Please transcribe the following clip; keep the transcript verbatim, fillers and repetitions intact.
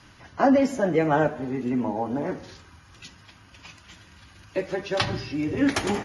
Adesso andiamo ad aprire il limone e facciamo uscire il succo